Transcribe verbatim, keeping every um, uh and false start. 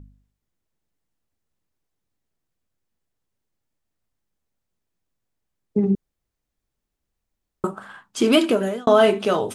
Chị biết kiểu đấy rồi, kiểu